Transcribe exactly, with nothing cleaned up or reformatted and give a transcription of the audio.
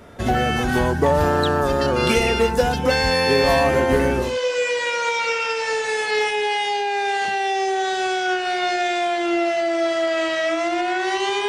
Give him the bird. Give it the bird. They ought to drill.